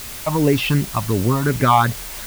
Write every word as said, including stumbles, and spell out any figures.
revelation of the Word of God